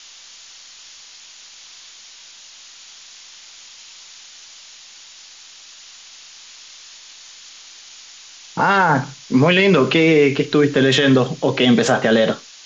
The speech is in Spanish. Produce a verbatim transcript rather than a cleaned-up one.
Ah, muy lindo. ¿Qué, qué estuviste leyendo o qué empezaste a leer?